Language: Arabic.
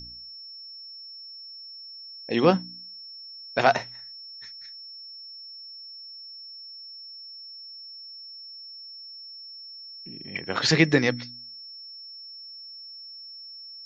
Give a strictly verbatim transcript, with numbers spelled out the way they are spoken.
ايوه. اتفق. ده رخيصه جدا يا ابني.